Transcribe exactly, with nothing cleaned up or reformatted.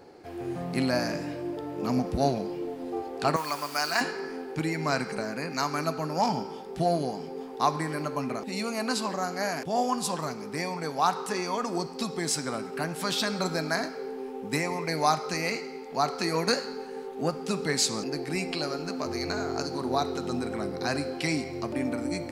இல்லை நம்ம போவோம். கடவுள் நம்ம மேலே பிரியமாக இருக்கிறாரு, நாம் என்ன பண்ணுவோம்? போவோம் அப்படின்னு என்ன பண்ணுறாங்க இவங்க? என்ன சொல்கிறாங்க? போவோம்னு சொல்கிறாங்க. தேவனுடைய வார்த்தையோடு ஒத்து பேசுகிறாங்க. கன்ஃபெஷன்றது என்ன? தேவனுடைய வார்த்தையை வார்த்தையோடு ஒத்து பேசுவது. இந்த கிரீக்கில் வந்து பார்த்தீங்கன்னா அதுக்கு ஒரு வார்த்தை தந்திருக்கிறாங்க, அறிக்கை அப்படின்றதுக்கு